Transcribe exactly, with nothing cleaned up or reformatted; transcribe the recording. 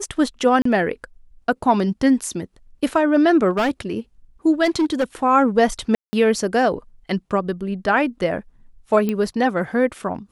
First was John Merrick, a common tinsmith, if I remember rightly, who went into the far west many years ago and probably died there, for he was never heard from.